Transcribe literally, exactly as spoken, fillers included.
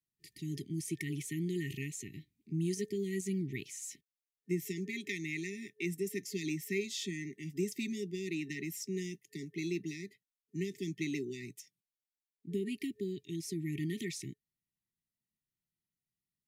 called musicalizando la raza, musicalizing race. The San Piel Canela is the sexualization of this female body that is not completely black, not completely white. Bobby Capó also wrote another song.